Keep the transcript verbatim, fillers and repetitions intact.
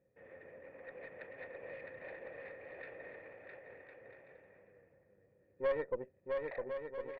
E aí, Kobe? E aí, Kobe? E aí, Kobe?